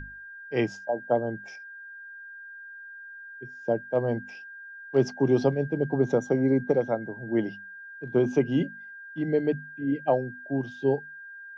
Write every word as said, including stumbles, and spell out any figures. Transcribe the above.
Exactamente, exactamente. Pues curiosamente me comencé a seguir interesando, Willy. Entonces seguí y me metí a un curso